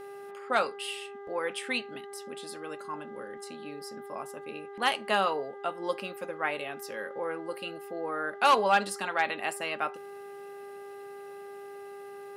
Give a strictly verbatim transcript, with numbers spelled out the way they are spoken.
approach or a treatment, which is a really common word to use in philosophy. Let go of looking for the right answer or looking for, oh, well, I'm just going to write an essay about the